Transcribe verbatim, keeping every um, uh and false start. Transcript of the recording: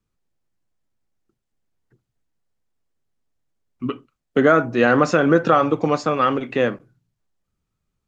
ب- بجد؟ يعني مثلا المتر عندكم مثلا عامل كام؟